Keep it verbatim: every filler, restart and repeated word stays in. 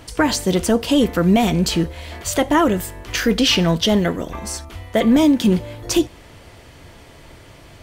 express that it's okay for men to step out of traditional gender roles, that men can take